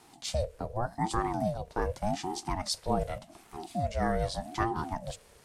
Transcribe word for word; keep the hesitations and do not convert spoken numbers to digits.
cheap, but workers on illegal plantations get exploited, and huge areas of jungle get destroyed.